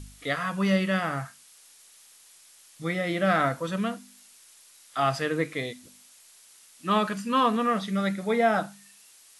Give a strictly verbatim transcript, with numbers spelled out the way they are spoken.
que, ah, voy a ir a, voy a ir a, ¿cómo se llama? A hacer de que, no, que, no, no, no, sino de que voy a,